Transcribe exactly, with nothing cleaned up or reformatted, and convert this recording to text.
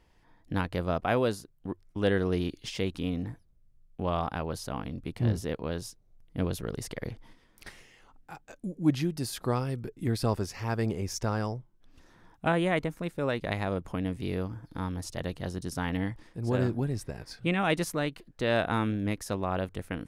not give up. I was r- literally shaking while I was sewing because mm. it was it was really scary. Uh, would you describe yourself as having a style? Uh, yeah, I definitely feel like I have a point of view, um, aesthetic as a designer. And so, what is, what is that? You know, I just like to um, mix a lot of different